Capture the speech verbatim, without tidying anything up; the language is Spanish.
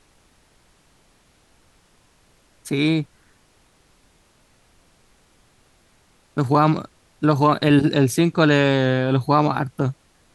Sí, lo jugamos, lo jugamos- el, el cinco le, lo jugamos harto.